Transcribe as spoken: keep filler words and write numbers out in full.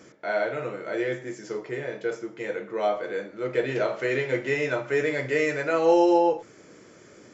I I don't know I guess this is okay and just looking at the graph and then look at it I'm fading again I'm fading again and then oh